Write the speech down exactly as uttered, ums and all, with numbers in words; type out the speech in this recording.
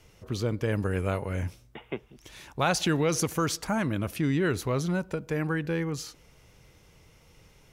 Represent Danbury that way. Last year was the first time in a few years, wasn't it, that Danbury Day was?